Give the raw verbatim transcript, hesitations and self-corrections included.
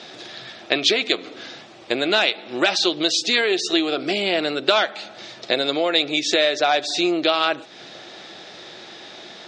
And Jacob, in the night, wrestled mysteriously with a man in the dark. And in the morning he says, I've seen God.